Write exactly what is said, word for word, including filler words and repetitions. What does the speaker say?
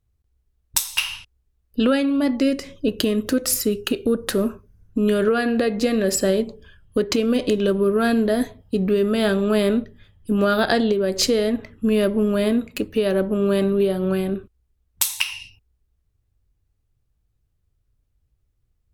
Lweny madit i kind Tutsi ki Hutu nyo Rwanda Genocide otimme i lobo Rwanda i dwe me ang'wen i mwaka alip acel mia abung'wen ki pyera abung'wen wi ang'wen.